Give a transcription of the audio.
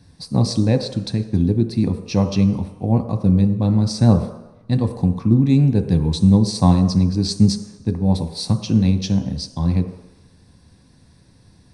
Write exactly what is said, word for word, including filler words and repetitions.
was thus led to take the liberty of judging of all other men by myself, and of concluding that there was no science in existence that was of such a nature as I had